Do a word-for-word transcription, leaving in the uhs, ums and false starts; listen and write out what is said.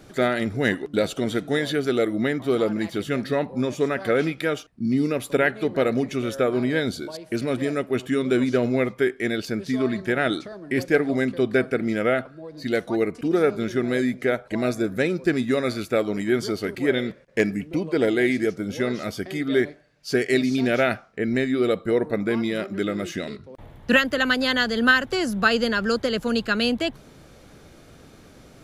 está en juego. Las consecuencias del argumento de la administración Trump no son académicas ni un abstracto para muchos estadounidenses. Es más bien una cuestión de vida o muerte en el sentido literal. Este argumento determinará si la cobertura de atención médica que más de veinte millones de estadounidenses requieren en virtud de la ley de atención asequible se eliminará en medio de la peor pandemia de la nación. Durante la mañana del martes, Biden habló telefónicamente